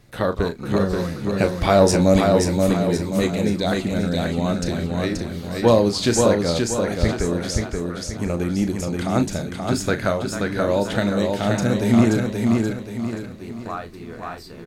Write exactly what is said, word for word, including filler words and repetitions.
carpet, carpet have piles of money, piles of money, make any documentary I want to, right? Well, it was just well, like, was a, just like I think they were just, think they were just, you know, they needed you know, some they content, needed, just like how, just like how all trying to make content, they needed, they needed, they needed.